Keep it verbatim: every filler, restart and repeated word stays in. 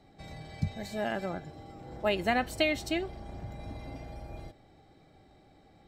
Where's the other one? Wait, is that upstairs too?